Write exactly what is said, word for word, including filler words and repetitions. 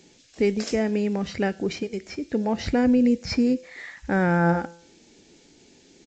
তো এদিকে আমি মশলা কষিয়ে নিচ্ছি। তো মশলা আমি নিচ্ছি